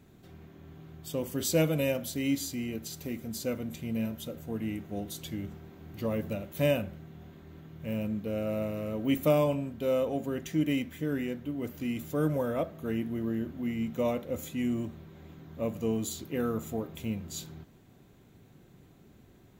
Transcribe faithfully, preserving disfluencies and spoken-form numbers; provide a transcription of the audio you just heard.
So for seven amps A C, it's taken seventeen amps at forty-eight volts to drive that fan. And uh, we found uh, over a two-day period with the firmware upgrade, we were we got a few of those error fourteens.